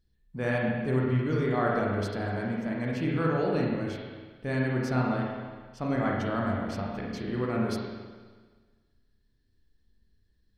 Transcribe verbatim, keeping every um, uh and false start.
then it would be really hard to understand anything. And if you heard Old English, then it would sound like something like German or something, so you would understand.